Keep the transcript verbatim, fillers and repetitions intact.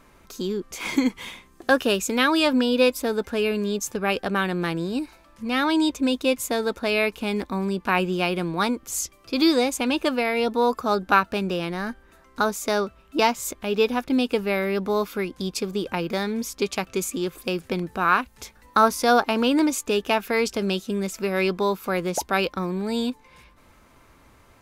Cute. Okay, so now we have made it so the player needs the right amount of money. Now I need to make it so the player can only buy the item once. To do this, I make a variable called bot bandana. Also, yes, I did have to make a variable for each of the items to check to see if they've been bought. Also, I made the mistake at first of making this variable for the sprite only.